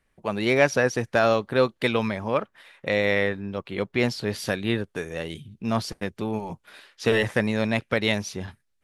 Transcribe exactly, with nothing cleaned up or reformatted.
Cuando llegas a ese estado, creo que lo mejor, eh, lo que yo pienso es salirte de ahí. No sé, tú si hayas tenido una experiencia.